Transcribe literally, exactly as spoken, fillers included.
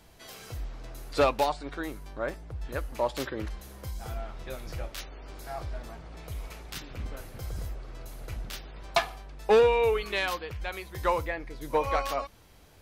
It's uh, Boston cream, right? Yep, Boston cream. No, no, feeling this cup. No, never mind. Oh, we nailed it. That means we go again because we both got cup.